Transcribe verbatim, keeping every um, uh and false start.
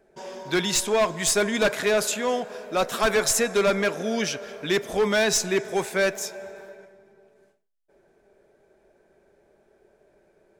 de l'histoire du salut, la création, la traversée de la mer Rouge, les promesses, les prophètes.